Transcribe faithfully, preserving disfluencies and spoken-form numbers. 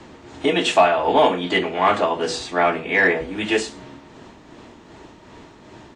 image file alone, you didn't want all this surrounding area. You would just